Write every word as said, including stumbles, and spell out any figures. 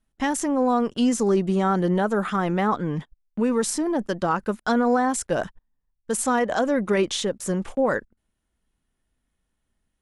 Passing along easily beyond another high mountain, we were soon at the dock of Unalaska, beside other great ships in port.